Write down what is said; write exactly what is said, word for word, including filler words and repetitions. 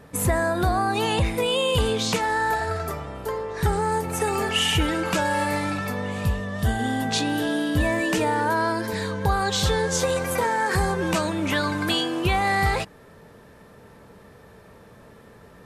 散落一粒沙，何总释怀？一季艳阳，往事轻擦，梦中明月。